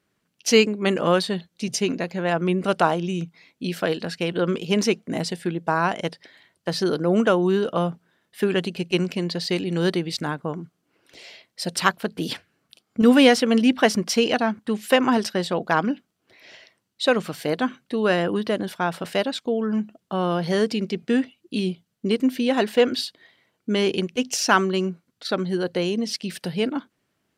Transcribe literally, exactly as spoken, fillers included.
ting, men også de ting, der kan være mindre dejlige i forældreskabet. Og hensigten er selvfølgelig bare, at der sidder nogen derude og føler, at de kan genkende sig selv i noget af det, vi snakker om. Så tak for det. Nu vil jeg simpelthen lige præsentere dig. Du er femoghalvtreds år gammel. Så er du forfatter. Du er uddannet fra Forfatterskolen og havde din debut i nitten fireoghalvfems med en digtsamling, som hedder Dagene skifter hænder.